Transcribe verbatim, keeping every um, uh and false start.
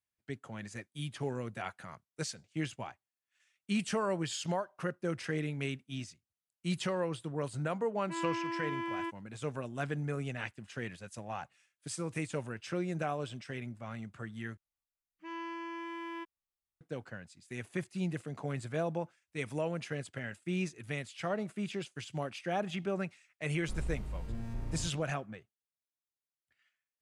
Bitcoin is at eToro dot com. Listen, here's why. eToro is smart crypto trading made easy. eToro is the world's number one social trading platform. It has over eleven million active traders. That's a lot. Facilitates over a trillion dollars in trading volume per year. Cryptocurrencies. They have fifteen different coins available. They have low and transparent fees, advanced charting features for smart strategy building. And here's the thing, folks. This is what helped me.